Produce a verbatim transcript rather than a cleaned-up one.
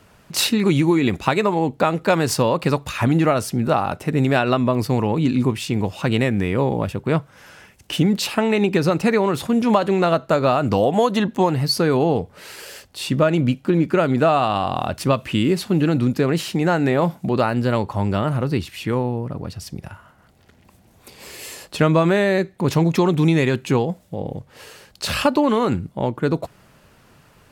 칠구이구일 님, 밖이 너무 깜깜해서 계속 밤인 줄 알았습니다. 테디님의 알람 방송으로 일곱 시인 거 확인했네요. 하셨고요. 김창래님께서는 테디 오늘 손주 마중 나갔다가 넘어질 뻔 했어요. 집안이 미끌미끌합니다. 집 앞이 손주는 눈 때문에 신이 났네요. 모두 안전하고 건강한 하루 되십시오. 라고 하셨습니다. 지난밤에 전국적으로 눈이 내렸죠. 어, 차도는 어, 그래도